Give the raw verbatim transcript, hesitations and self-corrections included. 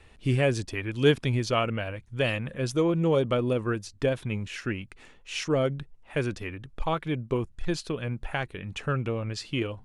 He hesitated, lifting his automatic, then, as though annoyed by Leverett's deafening shriek, shrugged, hesitated, pocketed both pistol and packet, and turned on his heel.